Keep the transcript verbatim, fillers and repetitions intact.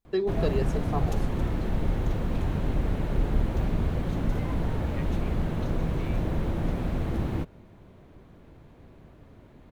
¿Te gustaría ser famoso?